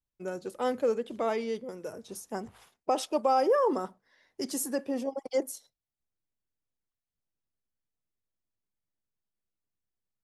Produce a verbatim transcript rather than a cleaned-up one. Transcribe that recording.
göndereceğiz. Ankara'daki bayiye göndereceğiz. Yani başka bayi ama ikisi de Peugeot'un yet